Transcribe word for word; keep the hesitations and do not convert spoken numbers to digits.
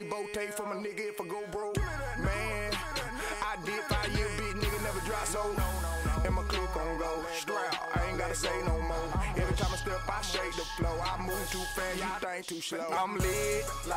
Bow tape from a nigga if I go broke. Man, I did five years, big nigga never drop so. And my click on go strap, I ain't gotta say no more. Every time I step, I shake the flow. I move too fast, you think too slow. I'm lit.